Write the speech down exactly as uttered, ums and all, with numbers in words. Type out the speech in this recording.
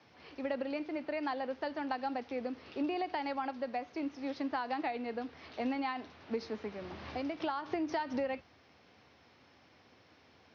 ഇവിടെ ബ്രില്യൻസിന് ഇത്രയും നല്ല റിസൾട്ട്സ് ഉണ്ടാക്കാൻ പറ്റിയതും ഇന്ത്യയിലെ തന്നെ one of the best institutions ആകാൻ കഴിഞ്ഞതും എന്ന് ഞാൻ വിശ്വസിക്കുന്നു. എൻ്റെ ക്ലാസ് ഇൻചാർജ് ഡയറക്ടർ